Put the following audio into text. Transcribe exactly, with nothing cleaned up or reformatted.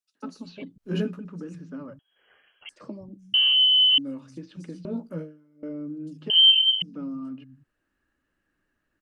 Attention. Eugène pour une poubelle, c'est ça, ouais. C'est trop marrant. Alors, question, question. Euh, ben, du